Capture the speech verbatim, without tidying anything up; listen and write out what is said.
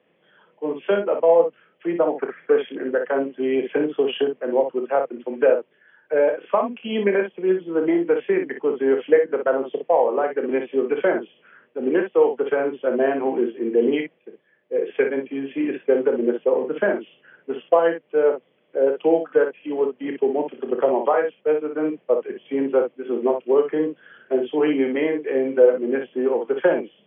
concerned about freedom of expression in the country, censorship, and what would happen from there. Uh, some key ministries remain the same because they reflect the balance of power, like the Ministry of Defense. The Minister of Defense, a man who is in the late uh, seventies, he is still the Minister of Defense. Despite uh, uh, talk that he would be promoted to become a vice president, but it seems that this is not working, and so he remained in the Ministry of Defense.